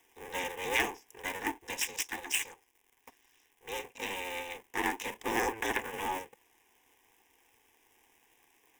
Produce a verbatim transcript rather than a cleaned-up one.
de video de la desinstalación. Bien, eh, para que puedan verlo